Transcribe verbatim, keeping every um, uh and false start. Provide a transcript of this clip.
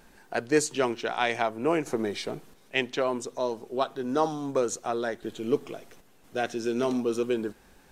At this juncture, I have no information in terms of what the numbers are likely to look like. That is, the numbers of individuals